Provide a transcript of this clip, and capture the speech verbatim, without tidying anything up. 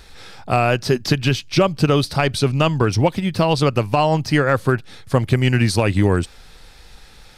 uh, to, to just jump to those types of numbers. What can you tell us about the volunteer effort from communities like yours?